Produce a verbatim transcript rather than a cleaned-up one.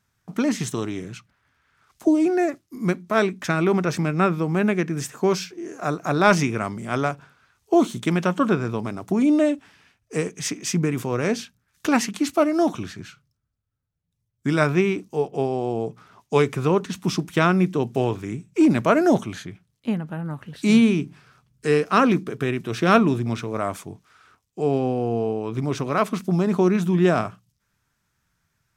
απλές ιστορίες που είναι, με, πάλι ξαναλέω με τα σημερινά δεδομένα, γιατί δυστυχώς α, αλλάζει η γραμμή, αλλά όχι και με τα τότε δεδομένα, που είναι ε, συμπεριφορές κλασικής παρενόχλησης. Δηλαδή ο, ο, ο εκδότης που σου πιάνει το πόδι είναι παρενόχληση. Είναι παρενόχληση. Ή ε, άλλη περίπτωση άλλου δημοσιογράφου, ο δημοσιογράφος που μένει χωρίς δουλειά